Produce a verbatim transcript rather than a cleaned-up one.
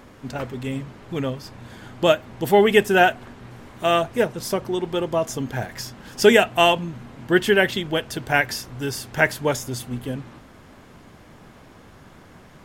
type of game. Who knows? But before we get to that, uh, yeah, let's talk a little bit about some PAX. So yeah, um, Richard actually went to PAX this PAX West this weekend.